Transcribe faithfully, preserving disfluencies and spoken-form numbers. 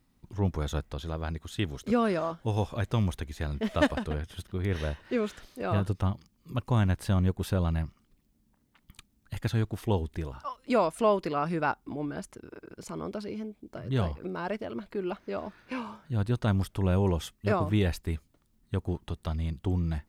rumpuja soittoa sillä vähän niin kuin sivusta. Joo, joo. Oho, ai tommostakin siellä nyt tapahtuu. Just kuin hirveä. Just, joo. Ja tota, mä koen, että se on joku sellainen, ehkä se on joku flow-tila. Oh, joo, flow-tila on hyvä mun mielestä sanonta siihen, tai, tai määritelmä, kyllä. Joo, joo. Joo, että jotain musta tulee ulos, joku joo. viesti, joku tota, niin, tunne,